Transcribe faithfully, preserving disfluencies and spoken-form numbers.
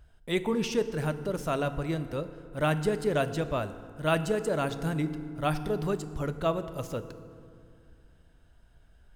एकोणीसशे त्र्याहत्तर सालापर्यंत राज्याचे राज्यपाल राज्याच्या राजधानीत राष्ट्रध्वज फडकावत असत.